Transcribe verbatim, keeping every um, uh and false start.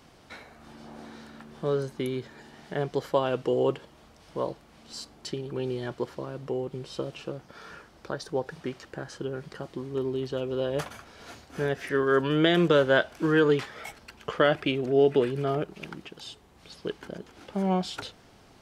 was the amplifier board, well, teeny weeny amplifier board and such. I replaced a whopping big capacitor and a couple of littlies over there. Now if you remember that really crappy wobbly note, let me just slip that past.